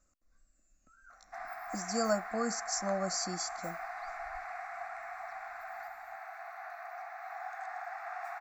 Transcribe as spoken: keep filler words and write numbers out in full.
сделай поиск снова сиськи